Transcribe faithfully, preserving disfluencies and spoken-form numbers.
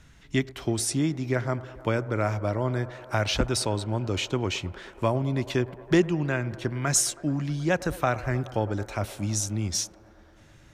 یک توصیه دیگه هم باید به رهبران ارشد سازمان داشته باشیم و اون اینه که بدونند که مسئولیت فرهنگ قابل تفویض نیست.